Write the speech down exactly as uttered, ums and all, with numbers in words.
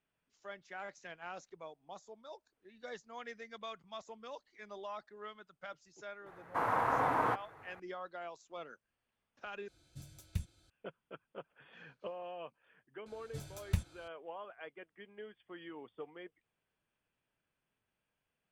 French accent ask about muscle milk. Do you guys know anything about muscle milk in the locker room at the Pepsi Center of the North and the Argyle sweater? Patty. Oh, good morning, boys. Uh, well, I get good news for you. So maybe